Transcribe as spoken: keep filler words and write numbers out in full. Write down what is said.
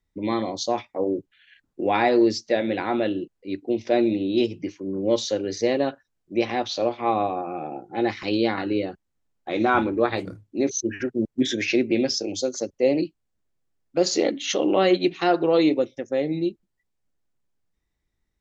بمعنى اصح، او وعاوز تعمل عمل يكون فني يهدف انه يوصل رساله. دي حاجه بصراحه انا حقيقة عليها. اي نعم، الواحد نفسه يشوف يوسف الشريف بيمثل مسلسل تاني، بس يعني ان شاء الله هيجي بحاجه قريبه، انت فاهمني.